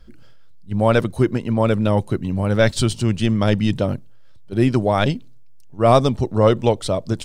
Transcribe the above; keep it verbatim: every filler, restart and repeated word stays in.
You might have equipment, you might have no equipment, you might have access to a gym, maybe you don't. But either way, rather than put roadblocks up, let's